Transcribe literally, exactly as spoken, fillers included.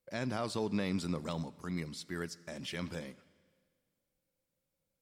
and household names in the realm of premium spirits and champagne.